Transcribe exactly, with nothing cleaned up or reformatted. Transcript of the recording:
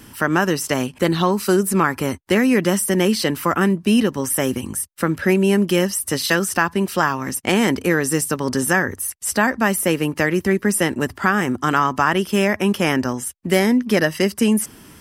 for Mother's Day, then Whole Foods Market. They're your destination for unbeatable savings. From premium gifts to show-stopping flowers and irresistible desserts. Start by saving thirty-three percent with Prime on all body care and candles. Then get a fifteen